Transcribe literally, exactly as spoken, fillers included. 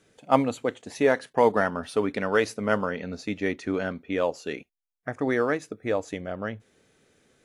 I'm going to switch to C X Programmer so we can erase the memory in the C J two M P L C. After we erase the P L C memory,